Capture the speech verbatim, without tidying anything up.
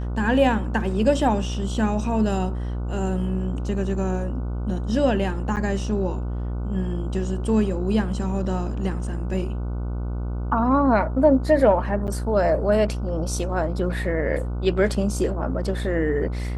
打两打一个小时消耗的，嗯，这个这个呃热量大概是我嗯就是做有氧消耗的两三倍。啊，那这种还不错哎，我也挺喜欢，就是也不是挺喜欢吧，就是